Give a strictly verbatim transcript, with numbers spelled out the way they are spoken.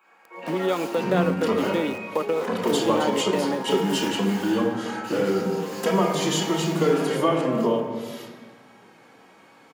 Million petarów petycznej Posłuchaj przed, przed jutrzejszą Biblią. Temat dzisiejszego odcinka jest dość ważny, bo